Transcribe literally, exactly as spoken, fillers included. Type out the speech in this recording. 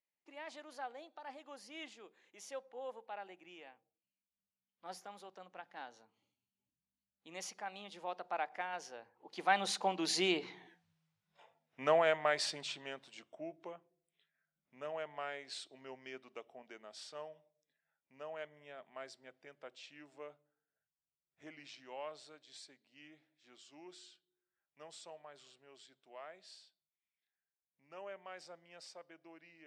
criar Jerusalém para regozijo e seu povo para alegria. Nós estamos voltando para casa. E nesse caminho de volta para casa, o que vai nos conduzir não é mais sentimento de culpa, não é mais o meu medo da condenação, não é minha, mais minha tentativa religiosa de seguir Jesus, não são mais os meus rituais, não é mais a minha sabedoria